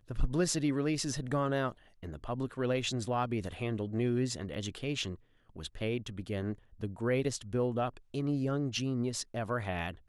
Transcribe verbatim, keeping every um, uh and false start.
The publicity releases had gone out, and the public relations lobby that handled news and education was paid to begin the greatest build-up any young genius ever had.